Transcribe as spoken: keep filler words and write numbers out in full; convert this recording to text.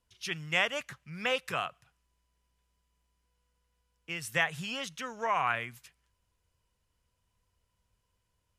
genetic makeup is that he is derived